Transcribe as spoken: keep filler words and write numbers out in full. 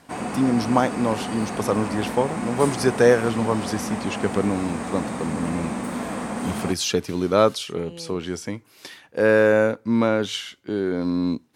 tínhamos mais, nós íamos passar uns dias fora, não vamos dizer terras, não vamos dizer sítios, que é para não, pronto, para não, não ferir suscetibilidades, uh, pessoas e assim, uh, mas uh,